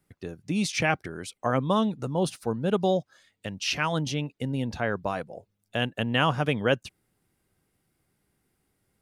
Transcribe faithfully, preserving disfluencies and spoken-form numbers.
these chapters are among the most formidable and challenging in the entire Bible. And and now having read through